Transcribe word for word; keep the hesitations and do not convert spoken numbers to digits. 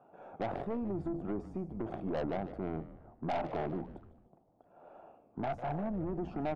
و خیلی زود رسید به خیالات مرگالود. مثلا یادش اومد